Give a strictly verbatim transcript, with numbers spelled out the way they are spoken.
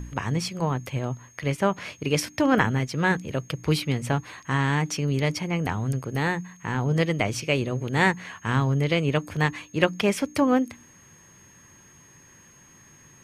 많으신 것 같아요. 그래서 이렇게 소통은 안 하지만 이렇게 보시면서 아 지금 이런 찬양 나오는구나. 아 오늘은 날씨가 이러구나. 아 오늘은 이렇구나. 이렇게 소통은